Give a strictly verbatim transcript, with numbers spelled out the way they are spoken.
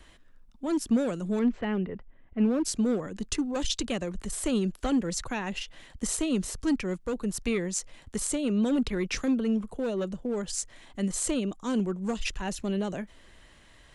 Once more the horn sounded, and once more the two rushed together with the same thunderous crash, the same splinter of broken spears, the same momentary trembling recoil of the horse, and the same onward rush past one another.